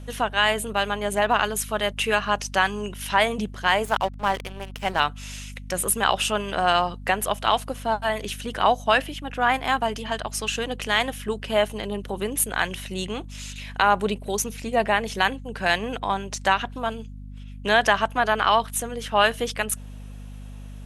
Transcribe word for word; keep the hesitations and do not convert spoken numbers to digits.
verreisen, weil man ja selber alles vor der Tür hat, dann fallen die Preise auch mal in den Keller. Das ist mir auch schon äh, ganz oft aufgefallen. Ich fliege auch häufig mit Ryanair, weil die halt auch so schöne kleine Flughäfen in den Provinzen anfliegen, äh, wo die großen Flieger gar nicht landen können. Und da hat man, ne, da hat man dann auch ziemlich häufig ganz